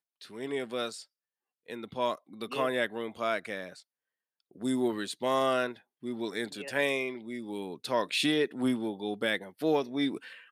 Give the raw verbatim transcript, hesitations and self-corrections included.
to any of us in the par- the yeah. Cognac Room podcast. We will respond. We will entertain. Yeah. We will talk shit. We will go back and forth. We